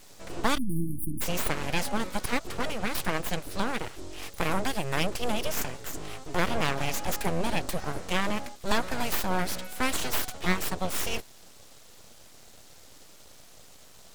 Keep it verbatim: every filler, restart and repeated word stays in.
Seaside is one of the top twenty restaurants in Florida. Founded in nineteen eighty-six, Bettinelli's is committed to organic, locally sourced, freshest possible seafood.